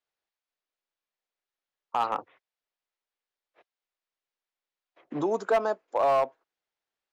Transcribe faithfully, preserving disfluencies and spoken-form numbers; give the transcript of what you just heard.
हाँ हाँ। दूध का मैं